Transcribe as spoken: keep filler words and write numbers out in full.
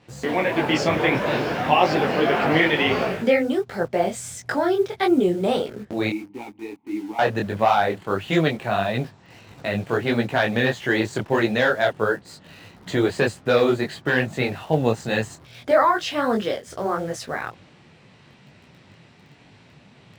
They want it to be something positive for the community. Their new purpose coined a new name. We dubbed it the Ride the Divide for Humankind, and for Humankind Ministries supporting their efforts to assist those experiencing homelessness. There are challenges along this route.